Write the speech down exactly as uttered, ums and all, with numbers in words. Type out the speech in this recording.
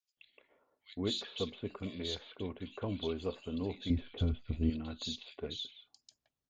Wick subsequently escorted convoys off the northeast coast of the United States.